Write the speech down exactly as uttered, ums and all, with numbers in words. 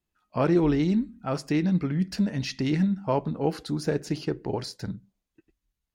Areolen, aus denen Blüten entstehen, haben oft zusätzliche Borsten.